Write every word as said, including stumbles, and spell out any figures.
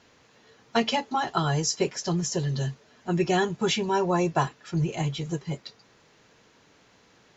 I kept my eyes fixed on the cylinder and began pushing my way back from the edge of the pit.